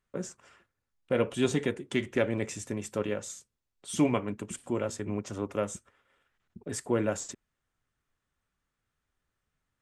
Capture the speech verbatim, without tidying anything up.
¿Ves? Pero pues yo sé que, que también existen historias sumamente oscuras en muchas otras escuelas